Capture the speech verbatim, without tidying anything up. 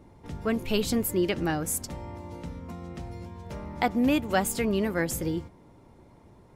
when patients need it most. At Midwestern University,